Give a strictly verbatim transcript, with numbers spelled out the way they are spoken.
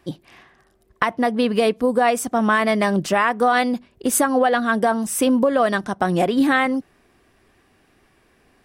At nagbibigay pugay sa pamana ng dragon, isang walang hanggang simbolo ng kapangyarihan,